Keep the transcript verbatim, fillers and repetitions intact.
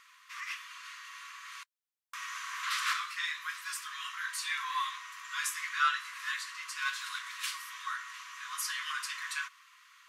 Okay, with this thermometer too, um, the nice thing about it, you can actually detach it like we did before. And let's say you want to take your temperature.